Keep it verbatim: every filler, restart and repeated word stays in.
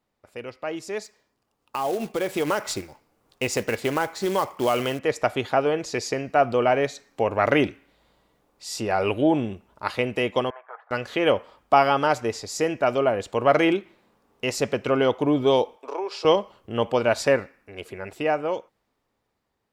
terceros países a un precio máximo. Ese precio máximo actualmente está fijado en sesenta dólares por barril. Si algún agente económico extranjero paga más de sesenta dólares por barril, ese petróleo crudo ruso no podrá ser ni financiado